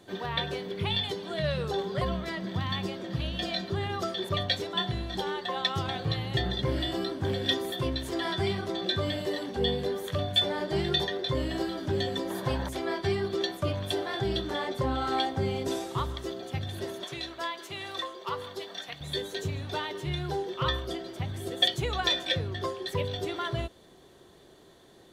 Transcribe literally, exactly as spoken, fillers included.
Wagon painted blue, little red wagon painted blue. Skip to my loo, my darling. Loo, loo, skip to my loo. Loo, loo, skip to my loo. Loo, loo, skip to my loo. Skip to my loo, my darling. Off to Texas two by two. Off to Texas two by two. Off to Texas two by two. Skip to my loo.